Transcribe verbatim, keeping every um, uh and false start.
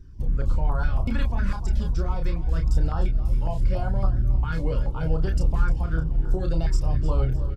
the car out. Even if I have to keep driving like tonight off camera, I will. I will get to five hundred for the next upload.